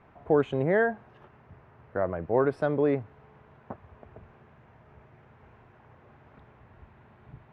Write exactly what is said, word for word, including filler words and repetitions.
portion here, grab my board assembly,